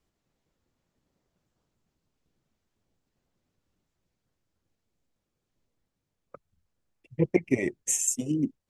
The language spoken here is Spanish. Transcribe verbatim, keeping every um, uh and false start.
Fíjate que sí,